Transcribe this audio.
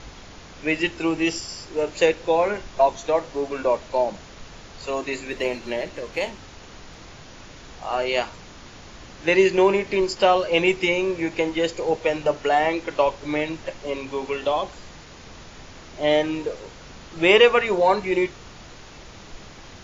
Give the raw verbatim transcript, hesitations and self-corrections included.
visit through this website called talks dot google dot com. So this is with the internet. Okay. Uh, yeah. There is no need to install anything. You can just open the blank document in Google Docs, and wherever you want, you need